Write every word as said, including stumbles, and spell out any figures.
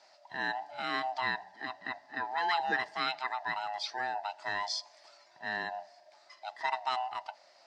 Uh, and uh, I, I really want to thank everybody in this room because um, I could have been at the